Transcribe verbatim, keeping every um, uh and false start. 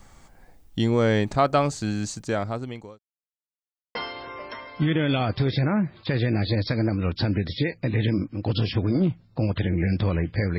因为他当时是这样，他是民国。유래라 두시나 제제나제 세간남로 참비듯이 엘리즘 고조쇼군이 공호트링 렌토라이 페블리